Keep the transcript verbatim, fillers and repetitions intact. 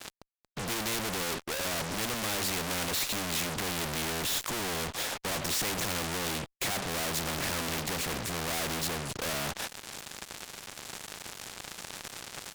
being able to uh, minimize the amount of S K Us you bring into your school, while at the same time really capitalizing on how many different varieties of uh,